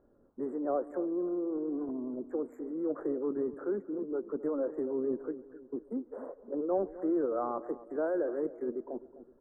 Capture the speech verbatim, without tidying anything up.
les générations qui ont suivi ont fait évoluer les trucs. Nous, de notre côté, on a fait évoluer les trucs aussi. Maintenant, c'est un festival avec des concerts.